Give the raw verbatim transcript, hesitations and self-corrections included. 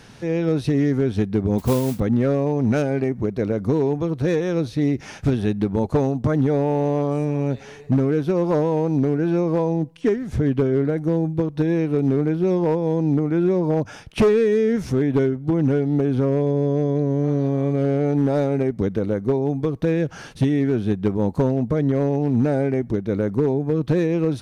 Terre si vous êtes de bons compagnons, n'allez point à la gourde. Terre si vous êtes de bons compagnons, nous les aurons, nous les aurons. Qui fait de la gourde, terre, nous les aurons, nous les aurons. Qui fait de bonnes maisons, n'allez point à la gourde, terre. Si vous êtes de bons compagnons, n'allez point à la gourde, terre.